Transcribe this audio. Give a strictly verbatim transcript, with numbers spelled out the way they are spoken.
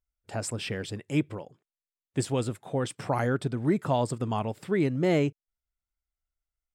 Tesla shares in April. This was, of course, prior to the recalls of the Model three in May,